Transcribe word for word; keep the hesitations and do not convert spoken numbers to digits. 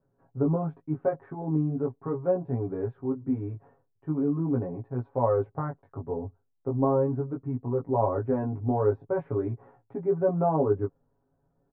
The most effectual means of preventing this would be to illuminate, as far as practicable, the minds of the people at large, and more especially to give them knowledge of